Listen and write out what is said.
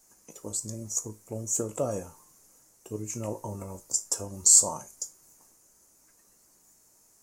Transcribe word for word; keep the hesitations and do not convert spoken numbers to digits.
It was named for Bloomfield Dyer, the original owner of the town site.